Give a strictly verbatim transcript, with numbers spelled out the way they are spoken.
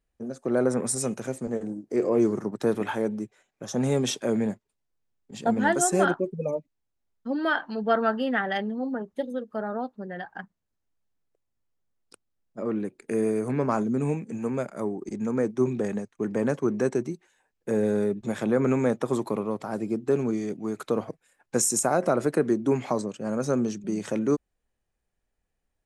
الناس كلها لازم اساسا تخاف من ال إيه آي والروبوتات والحاجات دي، عشان هي مش آمنة. مش طب آمنة، هل بس هي هم بتواكب العصر. هم مبرمجين على ان هم يتخذوا القرارات ولا لا؟ هقول لك، آه، هم معلمينهم ان هم او ان هم يدوهم بيانات، والبيانات والداتا دي آه، بيخليهم ان هم يتخذوا قرارات عادي جدا وي- ويقترحوا. بس ساعات على فكرة بيدوهم حذر، يعني مثلا مش بيخلوهم